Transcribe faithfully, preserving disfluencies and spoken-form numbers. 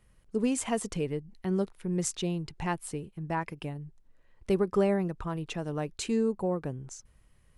Louise hesitated and looked from Miss Jane to Patsy and back again. They were glaring upon each other like two gorgons.